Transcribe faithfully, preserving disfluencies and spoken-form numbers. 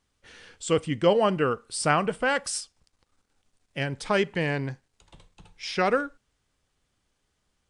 So if you go under sound effects and type in shutter,